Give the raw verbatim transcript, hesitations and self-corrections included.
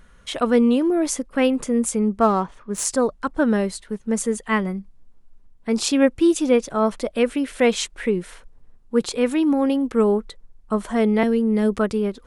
of a numerous acquaintance in Bath was still uppermost with Missus Allen, and she repeated it after every fresh proof, which every morning brought, of her knowing nobody at all.